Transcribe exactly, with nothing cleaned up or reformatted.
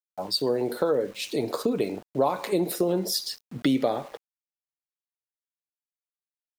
were encouraged, including rock-influenced bebop,